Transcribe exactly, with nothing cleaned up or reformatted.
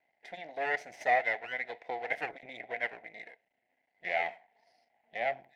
between Lyris and Saga, we're going to go pull whatever we need whenever we need it. Yeah. Yeah.